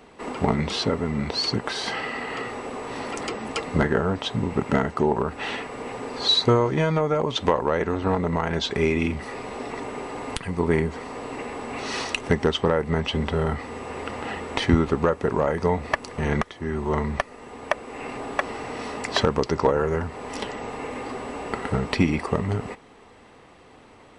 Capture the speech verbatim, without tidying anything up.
one seven six megahertz. Move it back over. So yeah, no, that was about right. It was around the minus eighty, I believe. I think that's what I had mentioned uh, to the rep at Rigel and to um, sorry about the glare there. Uh, T equipment.